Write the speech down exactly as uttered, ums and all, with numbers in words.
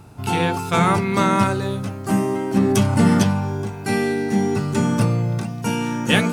che fa male.